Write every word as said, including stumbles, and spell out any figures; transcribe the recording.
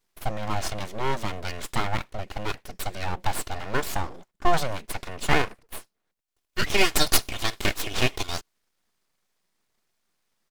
Stimulation of nerve endings directly connected to the orbicular muscle, causing it to contract. What can I do to prevent that from happening?